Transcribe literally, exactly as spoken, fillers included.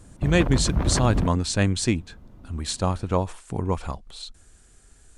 He made me sit beside him on the same seat, and we started off for Rothalps.